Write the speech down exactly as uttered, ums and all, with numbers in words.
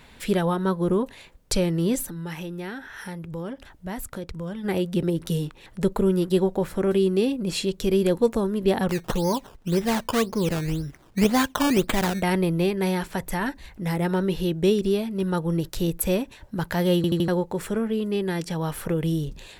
mũbira wa magũrũ, tennis, mahenya, handball, basketball na ingĩ mĩingĩ. Thukuru nyingĩ gũkũ bũrũri-inĩ nĩ ciĩkĩrĩire gũthomithia arutwo mĩthako ngũrani. Mĩthako nĩ taranda nene na ya bata, na arĩa mamĩhĩmbĩirie nĩ magunĩkĩte, makageithia gũkũ bũrũri-inĩ na nja wa bũrũri.